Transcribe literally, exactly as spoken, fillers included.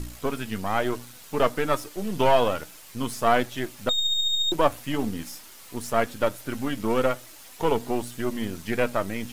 quatorze de maio, por apenas um dólar, no site da Cuba Filmes. O site da distribuidora colocou os filmes diretamente